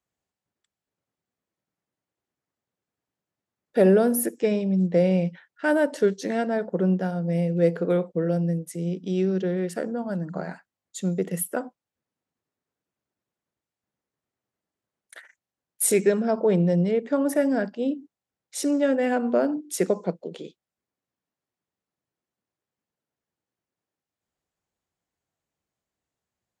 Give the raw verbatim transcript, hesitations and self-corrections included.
밸런스 게임인데 하나 둘 중에 하나를 고른 다음에 왜 그걸 골랐는지 이유를 설명하는 거야. 준비됐어? 지금 하고 있는 일 평생 하기, 십 년에 한 번 직업 바꾸기.